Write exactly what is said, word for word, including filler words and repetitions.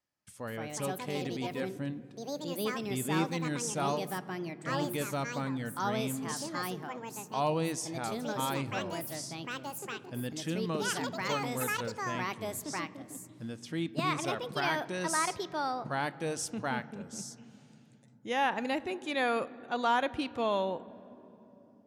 For you. For it's, it's okay, okay to be different. different. Believe in yourself. Believe in yourself. Don't give up on your dreams. Don't give up on your dreams. Always have high hopes. Always have high hopes. And the two most important words are thank you. Practice, practice. And the three P's yeah, and are I think, practice, you know, a lot of people practice, practice. Yeah, I mean, I think, you know, a lot of people